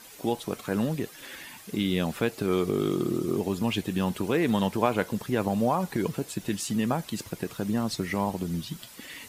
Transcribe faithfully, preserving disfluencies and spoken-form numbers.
courtes, soit très longues. Et en fait, euh, heureusement, j'étais bien entouré et mon entourage a compris avant moi que en fait, c'était le cinéma qui se prêtait très bien à ce genre de musique.